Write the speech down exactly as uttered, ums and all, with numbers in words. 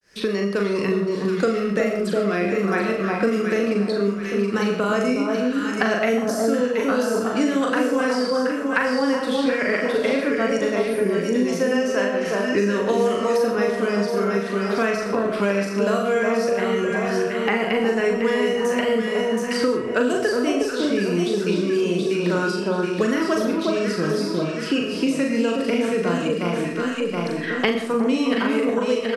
And coming and, and coming back into my, my, my coming back into my body, uh, and so uh, you know I was I wanted to share to everybody that I feel Jesus, uh, you know all most of my friends were my friends, Christ for Christ lovers, and and, and then I went and, and so a lot of things changed in me because when I was with Jesus, he he said he loved everybody, everybody, and for me I. I